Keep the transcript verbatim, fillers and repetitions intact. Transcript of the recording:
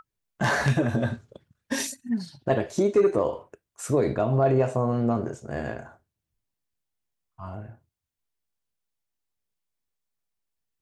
なんか聞いてると、すごい頑張り屋さんなんですね。はい。